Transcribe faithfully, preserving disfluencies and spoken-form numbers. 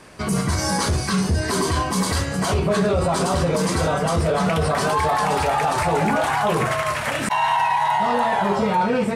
Un fuerte los aplausos, los aplausos, los aplausos, aplausos, aplausos, aplausos. No lo escuché, a mí